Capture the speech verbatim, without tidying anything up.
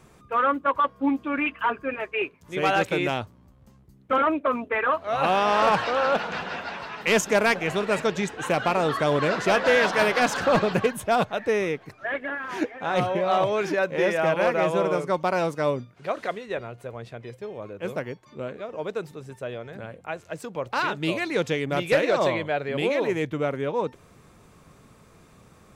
Torontoko punturik altuenetik. Ni badakit. Torontontero. Eskerrak, ez hortazko txist, ze aparra duzkagun, eh? Xate, eskarek asko, deitza batek. Venga, agur, Xanti. Eskerrak, ez hortazko aparra duzkagun. Gaur kamioian altzegoan, Xanti, ez dugu galdetu. Ez dakit. Gaur, hobeto entzuten zitzaion, eh? Aizu por cierto. Ah, Migueli hotxegin behar zaio. Migueli hotxegin behar diogu. Migueli deitu behar diogut.